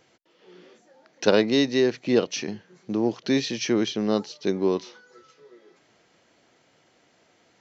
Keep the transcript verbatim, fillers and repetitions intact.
трагедия в керчи двух тысячи восемнадцатый год